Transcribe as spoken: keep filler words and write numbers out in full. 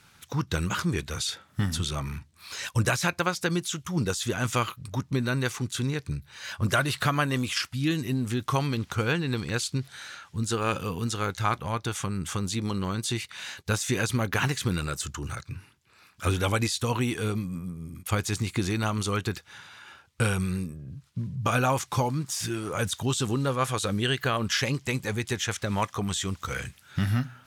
Gut, dann machen wir das hm. zusammen. Und das hatte was damit zu tun, dass wir einfach gut miteinander funktionierten. Und dadurch kann man nämlich spielen in Willkommen in Köln, in dem ersten unserer, äh, unserer Tatorte von, von siebenundneunzig, dass wir erstmal gar nichts miteinander zu tun hatten. Also da war die Story, ähm, falls ihr es nicht gesehen haben solltet, ähm, Baldauf kommt äh, als große Wunderwaffe aus Amerika und Schenk denkt, er wird jetzt Chef der Mordkommission Köln. Mhm.